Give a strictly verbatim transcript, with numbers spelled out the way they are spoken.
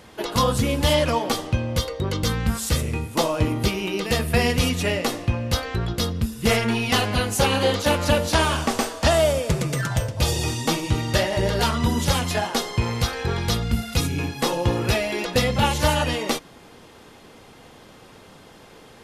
Cosinero, se vuoi vivere felice, vieni a danzare cia cia cia. Hey! Ogni bella muchacha ti vorrebbe baciare.